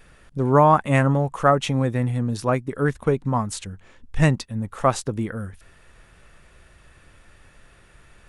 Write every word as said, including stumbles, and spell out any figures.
The raw animal crouching within him is like the earthquake monster, pent in the crust of the earth.